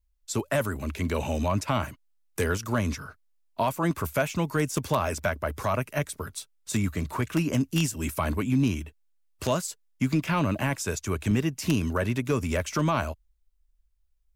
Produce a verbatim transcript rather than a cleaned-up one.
so everyone can go home on time. There's Grainger, offering professional-grade supplies backed by product experts so you can quickly and easily find what you need. Plus, you can count on access to a committed team ready to go the extra mile